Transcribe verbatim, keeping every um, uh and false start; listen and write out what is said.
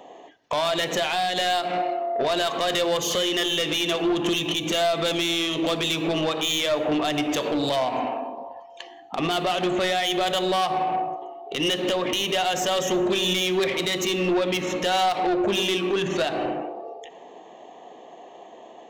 قال تعالى: ولقد وصينا الذين أوتوا الكتاب من قبلكم وإياكم أن اتقوا الله. أما بعد، فيا عباد الله، إن التوحيد أساس كل وحدة ومفتاح كل الألفة.